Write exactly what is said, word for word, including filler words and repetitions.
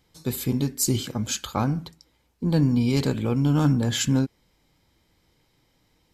befindet sich am Strand in der Nähe der Londoner National